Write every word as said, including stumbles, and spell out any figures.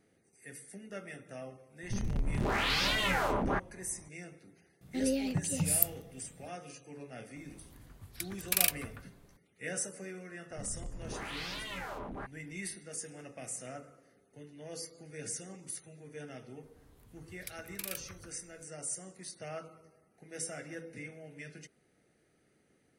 é fundamental neste momento o crescimento exponencial dos quadros de coronavírus, o isolamento. Essa foi a orientação que nós tivemos no início da semana passada, quando nós conversamos com o governador, porque ali nós tínhamos a sinalização que o Estado começaria a ter um aumento de